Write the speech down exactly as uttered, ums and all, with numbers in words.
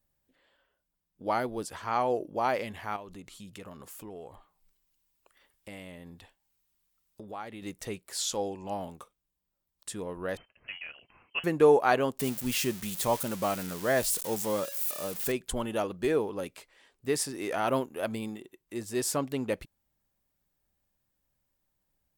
why was how why and how did he get on the floor? And why did it take so long to arrest? Even though I don't think we should be talking about an arrest over a fake twenty dollar bill, like this is, I don't, I mean, is this something that people